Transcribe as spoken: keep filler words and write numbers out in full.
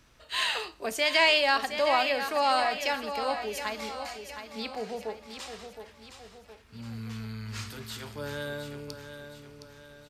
我现在有很多网友说叫你给我补财，你你补不补？你补不补？你补不补？嗯，都结婚。